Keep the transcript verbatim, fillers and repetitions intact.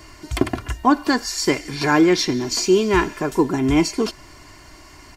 Otac se žalješe na sina kako ga ne sluša